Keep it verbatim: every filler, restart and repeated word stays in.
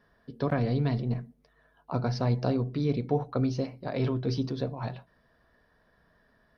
tore ja imeline, aga sa ei taju piiri puhkamise ja elu tõsiduse vahel.